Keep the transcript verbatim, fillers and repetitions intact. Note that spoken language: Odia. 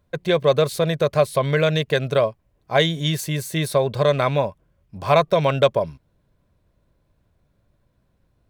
ଭାରତୀୟ ପ୍ରଦର୍ଶନୀ ତଥା ସମ୍ମିଳନୀ କେନ୍ଦ୍ର ଆଇଇସିସି ସୌଧର ନାମ ଭାରତ ମଣ୍ଡପମ୍ ।